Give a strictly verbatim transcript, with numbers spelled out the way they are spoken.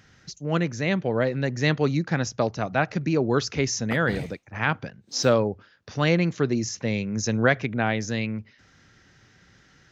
just one example, right? And the example you kind of spelt out, that could be a worst case scenario that could happen. So planning for these things and recognizing